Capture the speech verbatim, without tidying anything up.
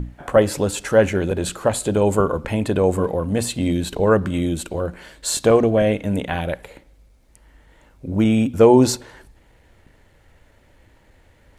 priceless treasure that is crusted over or painted over or misused or abused or stowed away in the attic. We, those